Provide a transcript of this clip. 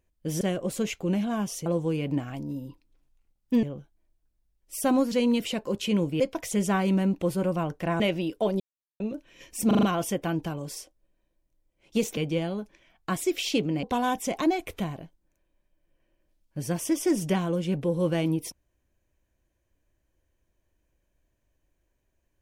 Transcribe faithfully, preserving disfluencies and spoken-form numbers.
se o sošku nehlásilo jednání. Nil. Samozřejmě však o činu ví, pak se zájmem pozoroval král. Neví o něm, smál se Tantalos. Jestli děl, asi všimne paláce a nektar. Zase se zdálo, že bohové nic